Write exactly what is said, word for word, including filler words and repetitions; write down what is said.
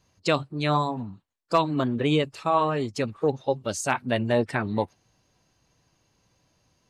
cho nhom con mình ria thôi chấm phun ôm bờ sạc đèn nơi khẳng mục